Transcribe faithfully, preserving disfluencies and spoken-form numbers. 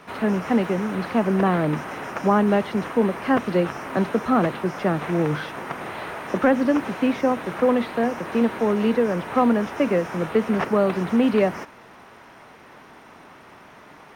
Tony Finnegan and Kevin Mann, wine merchant Cormac Cassidy, and the pilot was Jack Walsh. The president, the Taoiseach, the Taoiseach, the Fianna Fáil leader and prominent figures in the business world and media